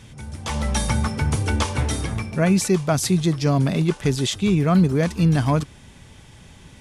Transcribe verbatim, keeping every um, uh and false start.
رئیس بسیج جامعه پزشکی ایران میگوید این نهاد